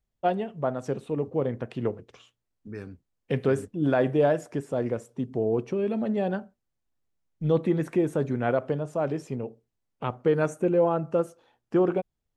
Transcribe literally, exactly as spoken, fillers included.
montaña van a ser solo cuarenta kilómetros. Bien. Entonces, la idea es que salgas tipo ocho de la mañana, no tienes que desayunar apenas sales, sino apenas te levantas, te organizas